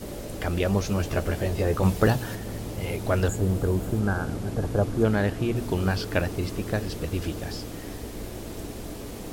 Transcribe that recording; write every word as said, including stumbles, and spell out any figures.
cambiamos nuestra preferencia de compra eh, cuando se introduce una, una tercera opción a elegir con unas características específicas.